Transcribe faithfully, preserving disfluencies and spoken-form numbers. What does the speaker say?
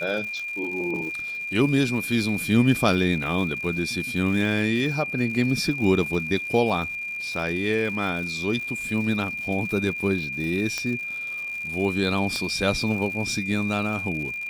né? Tipo... Eu mesmo fiz um filme e falei, não, depois desse filme aí, rapaz, ninguém me segura, vou decolar. Isso aí é mais oito filmes na conta depois desse, vou virar um sucesso, não vou conseguir andar na rua.